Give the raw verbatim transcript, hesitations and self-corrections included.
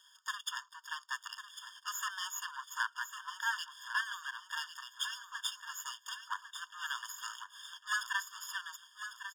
trecentotrentatré, sms WhatsApp vocali al numero cinque cinque sei tre quattro due nove sei. Non trasmissione, non trasmissione.